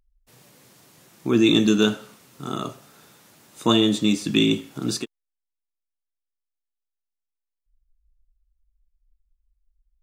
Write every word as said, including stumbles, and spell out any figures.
where the end of the uh, flange needs to be. I'm just